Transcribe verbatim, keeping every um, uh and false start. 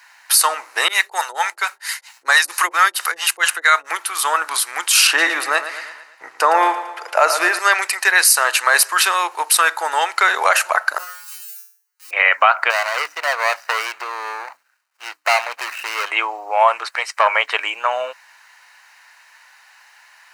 opção bem econômica, mas o problema é que a gente pode pegar muitos ônibus muito cheios, né? Então, às vezes não é muito interessante, mas por ser uma opção econômica, eu acho bacana. É bacana. Esse negócio aí do de estar muito cheio ali, o ônibus principalmente ali, não...